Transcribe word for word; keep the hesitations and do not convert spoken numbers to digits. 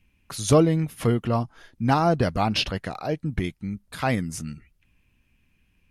Solling-Völkler nahe der Bahnstrecke Altenbeken–Kreiensen.